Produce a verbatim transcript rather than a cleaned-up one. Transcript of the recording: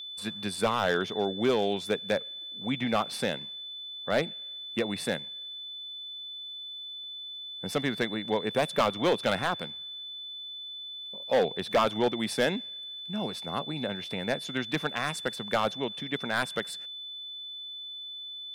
desires or wills that, that we do not sin, right? Yet we sin. And some people think, well, if that's God's will, it's going to happen. Oh, it's God's will that we sin? No, it's not. We understand that. So there's different aspects of God's will, two different aspects